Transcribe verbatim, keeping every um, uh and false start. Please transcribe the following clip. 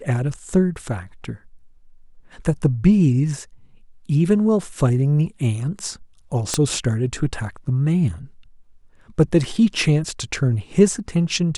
add a third factor, that the bees, even while fighting the ants, also started to attack the man, but that he chanced to turn his attention